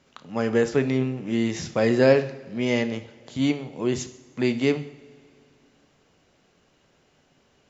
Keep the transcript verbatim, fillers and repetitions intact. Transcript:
My best friend name is Faizal. Me and him always play game.